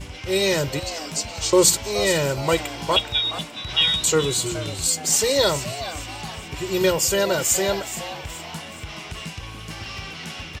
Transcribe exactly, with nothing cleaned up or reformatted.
and host and Mike Mike Services. Sam, you can email Sam at Sam